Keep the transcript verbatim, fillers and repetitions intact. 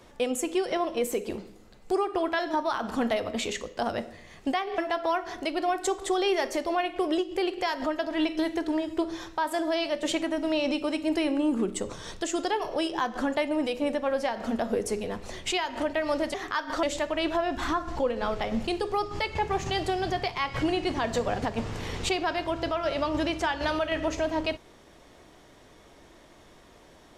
MCQ এবং SAQ পুরো total ভাবো আধ ঘন্টায় আমাকে শেষ করতে হবে। দেন ঘন্টা পর দেখবে তোমার চোখ চলেই যাচ্ছে, তোমার একটু লিখতে লিখতে আধ ঘন্টা ধরে লিখতে লিখতে তুমি একটু পাজল হয়ে গেছো, সেক্ষেত্রে তুমি এদিক ওদিক কিন্তু এমনিই ঘুরছো। তো সুতরাং ওই আধ ঘন্টায় তুমি দেখে নিতে পারো যে আধ ঘন্টা হয়েছে কিনা। সেই আধ ঘন্টার মধ্যে আধ ঘন্টা চেষ্টা করে এইভাবে ভাগ করে নাও টাইম, কিন্তু প্রত্যেকটা প্রশ্নের জন্য যাতে এক মিনিটই ধার্য করা থাকে সেইভাবে করতে পারো। এবং যদি চার নম্বরের প্রশ্ন থাকে